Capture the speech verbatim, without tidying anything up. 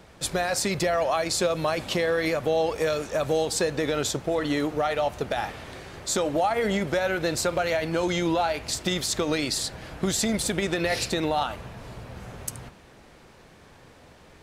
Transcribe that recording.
Massey, Darrell Issa, Mike Carey have all uh, have all said they're going to support you right off the bat. So why are you better than somebody I know you like, Steve Scalise, who seems to be the next in line?